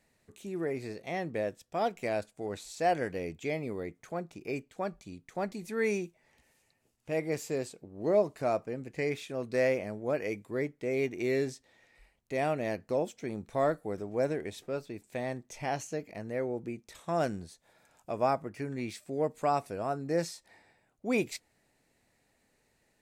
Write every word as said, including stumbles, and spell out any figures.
Key Races and Bets podcast for Saturday, January twenty-eighth, twenty twenty-three, Pegasus World Cup Invitational Day, and what a great day it is down at Gulfstream Park, where the weather is supposed to be fantastic, and there will be tons of opportunities for profit on this week's